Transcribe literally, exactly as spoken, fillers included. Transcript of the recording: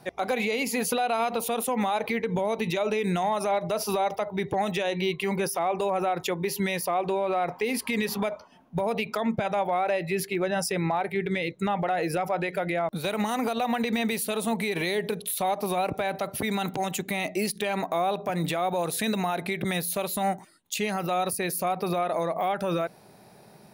अगर यही सिलसिला रहा तो सरसों मार्केट बहुत ही जल्द ही नौ हज़ार दस हज़ार तक भी पहुंच जाएगी, क्योंकि साल दो हज़ार चौबीस में साल दो हज़ार तेईस की निस्बत बहुत ही कम पैदावार है, जिसकी वजह से मार्केट में इतना बड़ा इजाफा देखा गया। जरमान गल्ला मंडी में भी सरसों की रेट सात हज़ार रुपये तक फी मन पहुंच चुके हैं। इस टाइम आल पंजाब और सिंध मार्केट में सरसों छः हज़ार से सात हज़ार और आठ हज़ार